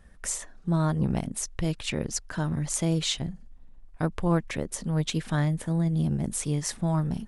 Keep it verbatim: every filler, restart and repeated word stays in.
monuments, pictures, conversation, or portraits in which he finds the lineaments he is forming.